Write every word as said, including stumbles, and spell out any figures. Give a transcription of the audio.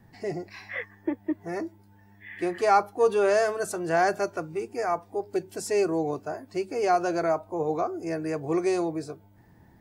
हैं? क्योंकि आपको जो है हमने समझाया था तब भी कि आपको पित्त से रोग होता है, ठीक है, याद अगर आपको होगा या भूल गए वो भी सब।